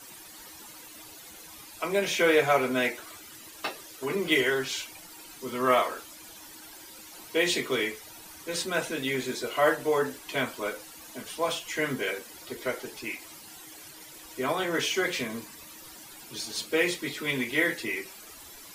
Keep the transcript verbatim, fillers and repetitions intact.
I'm going to show you how to make wooden gears with a router. Basically, this method uses a hardboard template and flush trim bit to cut the teeth. The only restriction is the space between the gear teeth,